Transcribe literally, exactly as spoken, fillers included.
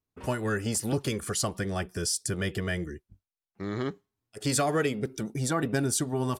the point where he's looking for something like this to make him angry. Mm-hmm. Like he's already with the, he's already been in the Super Bowl enough